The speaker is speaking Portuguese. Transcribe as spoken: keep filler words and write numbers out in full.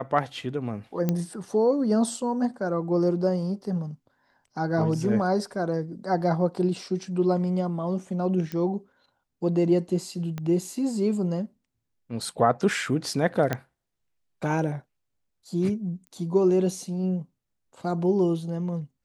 a partida, mano. O M V P foi o Ian Sommer, cara, o goleiro da Inter, mano. Agarrou Pois é. demais, cara. Agarrou aquele chute do Lamine Yamal no final do jogo. Poderia ter sido decisivo, né? Uns quatro chutes, né, cara? Cara, que, que goleiro assim, fabuloso, né, mano?